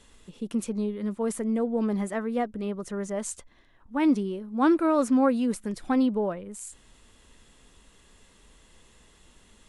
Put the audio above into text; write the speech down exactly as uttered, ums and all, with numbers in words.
He continued in a voice that no woman has ever yet been able to resist. Wendy, one girl is more use than twenty boys.